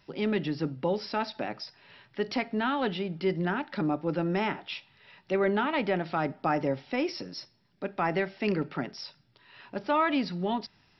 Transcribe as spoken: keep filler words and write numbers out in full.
images of both suspects, the technology did not come up with a match. They were not identified by their faces, but by their fingerprints. Authorities won't